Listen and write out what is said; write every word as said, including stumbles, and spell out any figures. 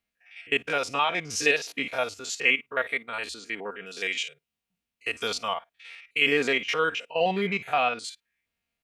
It does not exist because the state recognizes the organization. It does not. It is a church only because